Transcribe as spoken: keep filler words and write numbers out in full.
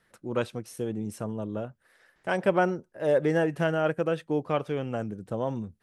Uğraşmak istemediğim insanlarla. Kanka ben e, beni bir tane arkadaş go kart'a yönlendirdi, tamam mı?